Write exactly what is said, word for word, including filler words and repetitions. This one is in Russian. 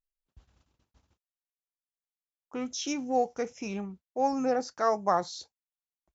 включи в окко фильм полный расколбас